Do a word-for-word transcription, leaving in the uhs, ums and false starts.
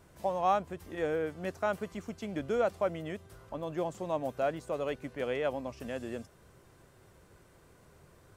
Prendra un petit, euh, mettra un petit footing de deux à trois minutes en endurance fondamentale, histoire de récupérer avant d'enchaîner la deuxième.